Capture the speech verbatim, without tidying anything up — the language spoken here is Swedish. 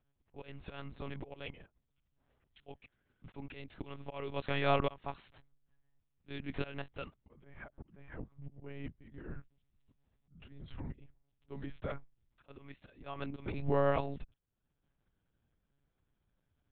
och en Svensson i Borlänge. Och funkar inte skolan för vad ska han göra då? Han fast vid klarinetten. They have, they have way bigger dreams for me. De visste. Ja, de visste. Ja, men de visste. World.